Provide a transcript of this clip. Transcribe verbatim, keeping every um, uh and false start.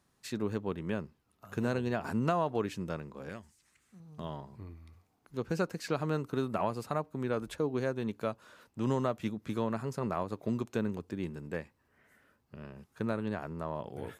시로 해버리면 그날은 그냥 안 나와 버리신다는 거예요. 어. 음. 그러니까 회사 택시를 하면 그래도 나와서 산업금이라도 채우고 해야 되니까 눈 오나 비, 비가 오나 항상 나와서 공급되는 것들이 있는데 예, 그날은 그냥 안 나와 네.